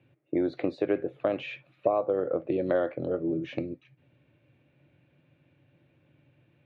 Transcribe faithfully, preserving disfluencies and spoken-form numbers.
He was considered the French father of the American Revolution.